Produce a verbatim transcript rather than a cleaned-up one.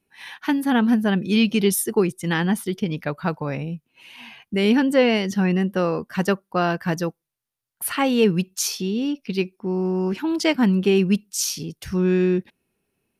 한 사람, 한 사람 일기를 쓰고 있지는 않았을 테니까 과거에. 네 현재 저희는 또 가족과 가족 사이의 위치 그리고 형제 관계의 위치 둘